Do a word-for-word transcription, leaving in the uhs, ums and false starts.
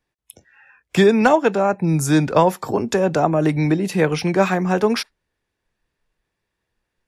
Genauere Daten sind aufgrund der damaligen militärischen Geheimhaltung